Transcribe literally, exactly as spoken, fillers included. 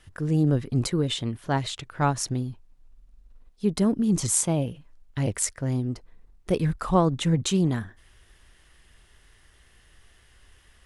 A gleam of intuition flashed across me. "You don't mean to say," I exclaimed, "that you're called Georgina?"